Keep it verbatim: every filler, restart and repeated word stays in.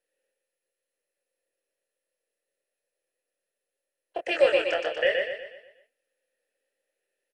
커피거리 있다던데?